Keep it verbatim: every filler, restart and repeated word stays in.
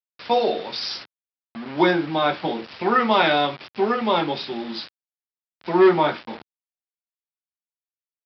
force with my foot, through my arm, through my muscles, through my foot.